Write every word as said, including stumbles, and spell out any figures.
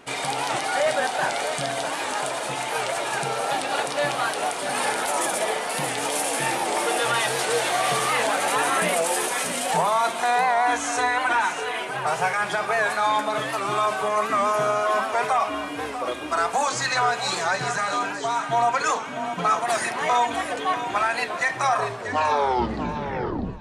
Pasangan sampai nomor telepon petok Prabu Siliwangi Haji Salun Pak Polo Beduk Pak Polo Simpung Melanit Jektor